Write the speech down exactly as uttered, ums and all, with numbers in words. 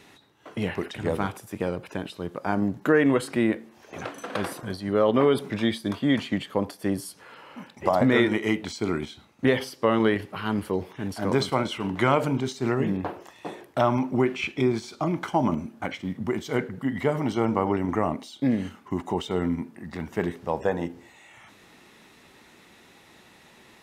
yeah, put together. Kind of vatted together potentially. But um, grain whiskey, you know, as, as you well know, is produced in huge, huge quantities. By made, only eight distilleries. Yes, by only a handful in Scotland. And this one is from Girvan Distillery, mm. um, which is uncommon, actually. It's, uh, Girvan is owned by William Grants, mm. who of course own Glenfiddich, Balvenie.